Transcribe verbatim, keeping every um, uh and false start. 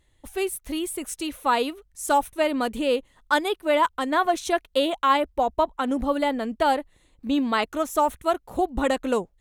Office three sixty five सॉफ्टवेअरमध्ये अनेक वेळा अनावश्यक एआय पॉपअप अनुभवल्यानंतर मी मायक्रोसॉफ्टवर खूप भडकलो.